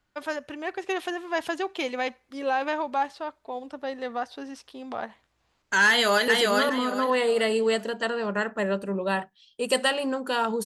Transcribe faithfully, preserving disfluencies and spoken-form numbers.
Vai fazer, a primeira coisa que ele vai fazer, vai fazer o quê? Ele vai ir lá e vai roubar a sua conta, vai levar suas skins embora. Ay, hola, Ay, decir, no, hola, no, no voy a ir ahí, voy a tratar de ahorrar para ir a otro lugar. ¿Y qué tal y nunca